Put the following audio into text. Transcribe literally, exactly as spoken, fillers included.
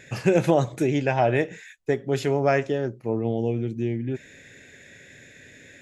mantığıyla hani tek başıma belki evet program olabilir diyebilirim.